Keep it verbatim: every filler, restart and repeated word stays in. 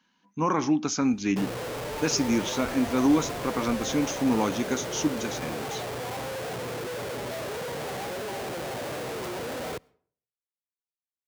No resulta senzill decidir-se entre dues representacions fonològiques subjacents.